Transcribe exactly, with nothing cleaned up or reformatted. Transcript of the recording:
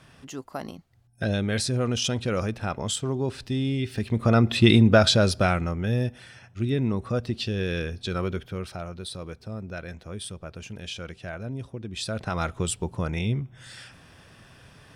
جو کنین. مرسی هرانوشان که راههای تماس رو گفتی. فکر میکنم توی این بخش از برنامه روی نکاتی که جناب دکتر فرهاد ثابتان در انتهای صحبتاشون اشاره کردن یه خورده بیشتر تمرکز بکنیم.